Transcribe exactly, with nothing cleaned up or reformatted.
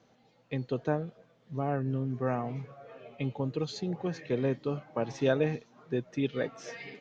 En total, Barnum Brown encontró cinco esqueletos parciales de T. rex.